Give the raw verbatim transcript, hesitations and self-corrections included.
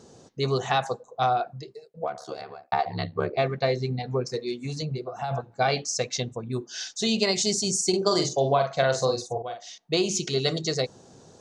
They will have a uh, whatsoever ad network, advertising networks that you're using, they will have a guide section for you. So you can actually see single is for what, carousel is for what. Basically, let me just